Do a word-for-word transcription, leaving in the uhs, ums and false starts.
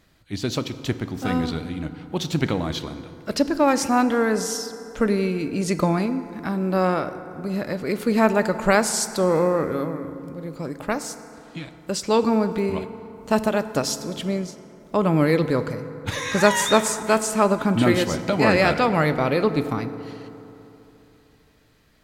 Is there such a typical thing um, as a, you know, what's a typical Icelander? A typical Icelander is pretty easygoing, and uh, we ha- if, if we had like a crest or, or, or what do you call it, crest? Yeah. The slogan would be right. Þetta reddast, which means, oh, don't worry, it'll be okay. Because that's that's that's how the country no is. Sweat. Don't worry yeah, about yeah, it. Don't worry about it. It'll be fine.